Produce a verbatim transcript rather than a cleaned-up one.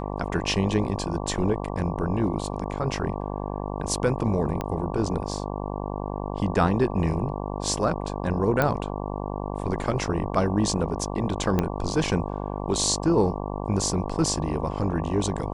after changing into the tunic and burnous of the country, and spent the morning over business. He dined at noon, slept, and rode out, for the country, by reason of its indeterminate position, was still in the simplicity of a hundred years ago.